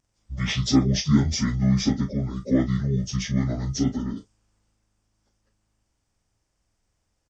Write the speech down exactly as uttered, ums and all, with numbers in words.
Bizitza guztian zaindu izateko nahikoa diru utzi zuen honentzat ere.